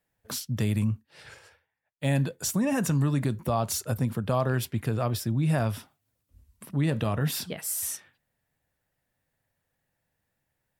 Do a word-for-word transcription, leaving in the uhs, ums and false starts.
dating. And Selena had some really good thoughts, I think, for daughters, because obviously we have we have daughters. Yes.